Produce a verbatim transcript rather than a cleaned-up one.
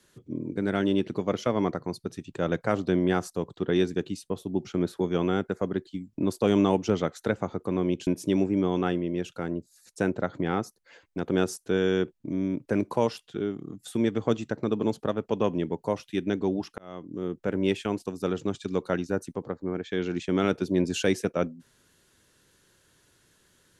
generalnie nie tylko Warszawa ma taką specyfikę, ale każde miasto, które jest w jakiś sposób uprzemysłowione, te fabryki no, stoją na obrzeżach, w strefach ekonomicznych, więc nie mówimy o najmie mieszkań w centrach miast. Natomiast ten koszt w sumie wychodzi tak na dobrą sprawę podobnie, bo koszt jednego łóżka per miesiąc to w zależności od lokalizacji, poprawmy się, jeżeli się mylę, to jest między sześćset a